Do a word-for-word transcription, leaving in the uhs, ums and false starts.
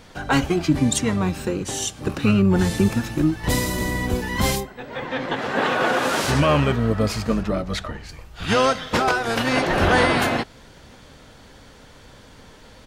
I think you can see on my face the pain when I think of him. Your mom living with us is gonna drive us crazy. You're driving me crazy.